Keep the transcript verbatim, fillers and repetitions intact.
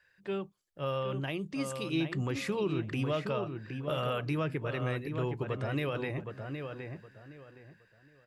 nineties की एक मशहूर डीवा का डीवा के बारे में लोगों को बताने वाले हैं बताने वाले हैं बताने वाले हैं